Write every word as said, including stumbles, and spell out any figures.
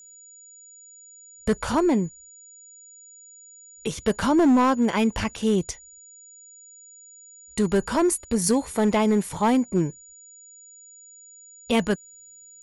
Bekommen. Ich bekomme morgen ein Paket. Du bekommst Besuch von deinen Freunden. Er bekommt